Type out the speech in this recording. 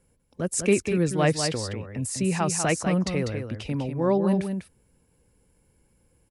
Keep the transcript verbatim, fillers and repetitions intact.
Let's skate, Let's skate through his life story and see how Cyclone Taylor became a whirlwind